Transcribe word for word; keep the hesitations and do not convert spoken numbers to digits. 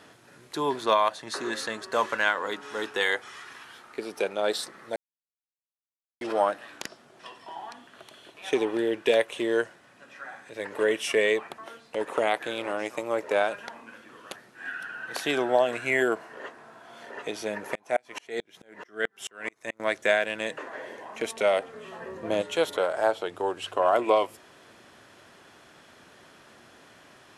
dual exhaust. You can see this thing's dumping out right right there. Gives it that nice, nice you want. See the rear deck here is in great shape. No cracking or anything like that. You see the line here is in fantastic shape. There's no drips or anything like that in it. Just a man, just a absolutely gorgeous car. I love